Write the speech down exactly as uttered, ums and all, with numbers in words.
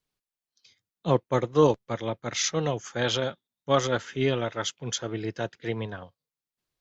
El perdó per la persona ofesa posa fi a la responsabilitat criminal.